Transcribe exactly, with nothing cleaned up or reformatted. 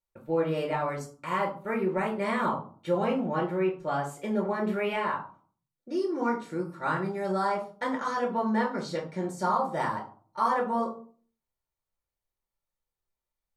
forty-eight hours ad-free right now. Join Wondery Plus in the Wondery app. Need more true crime in your life? An Audible membership can solve that. Audible